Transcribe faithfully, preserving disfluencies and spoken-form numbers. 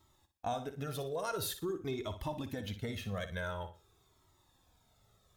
Uh, th- there's a lot of scrutiny of public education right now